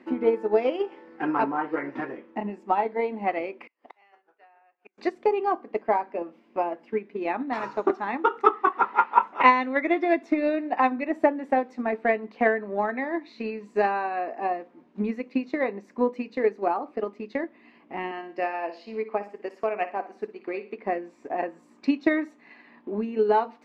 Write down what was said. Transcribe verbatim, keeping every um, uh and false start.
a few days away. And my um, migraine headache. And his migraine headache. And uh, he's just getting up at the crack of uh, three p.m. Manitoba time. And we're going to do a tune. I'm going to send this out to my friend Karen Warner. She's uh, a music teacher and a school teacher as well, fiddle teacher. And uh, she requested this one, and I thought this would be great because as teachers, we love